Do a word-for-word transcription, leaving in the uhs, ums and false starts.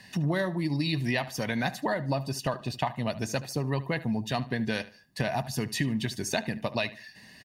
where we leave the episode. And that's where I'd love to start just talking about this episode real quick. And we'll jump into to episode two in just a second. But like,